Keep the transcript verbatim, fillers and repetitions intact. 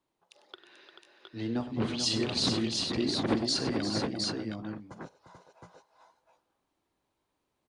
Les normes officielles sont éditées en français et en allemand.